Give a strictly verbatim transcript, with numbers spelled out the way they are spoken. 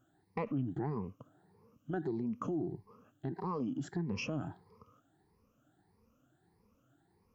Edwin Brown, Madeline Khoo, and Ali Iskandar Shah.